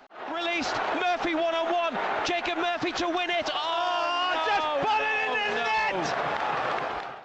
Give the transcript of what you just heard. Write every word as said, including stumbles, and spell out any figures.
Released, Murphy one-on-one, Jacob Murphy to win it. Oh, oh just no, put it in the no, net! No.